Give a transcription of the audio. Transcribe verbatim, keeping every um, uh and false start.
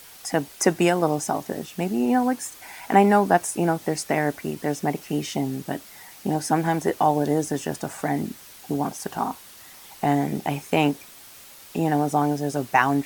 to, to be a little selfish. Maybe, you know, like, and I know that's, you know, there's therapy, there's medication, but, you know, sometimes it, all it is is just a friend who wants to talk. And I think, you know, as long as there's a boundary